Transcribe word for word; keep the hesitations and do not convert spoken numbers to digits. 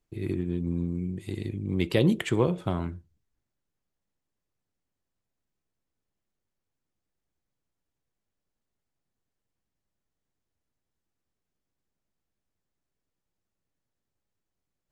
et, et mécanique, tu vois. Enfin,